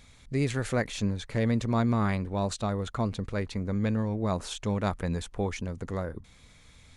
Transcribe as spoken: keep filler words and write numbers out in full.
These reflections came into my mind whilst I was contemplating the mineral wealth stored up in this portion of the globe.